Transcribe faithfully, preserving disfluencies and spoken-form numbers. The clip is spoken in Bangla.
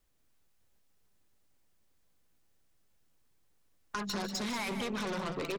আচ্ছা আচ্ছা, হ্যাঁ এটাই ভালো হবে।